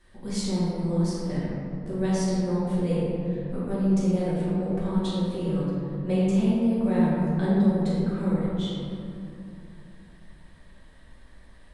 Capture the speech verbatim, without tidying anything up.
Wishing most of them, the rest did not flee, but running together from all parts of the field, maintained their ground with undaunted courage.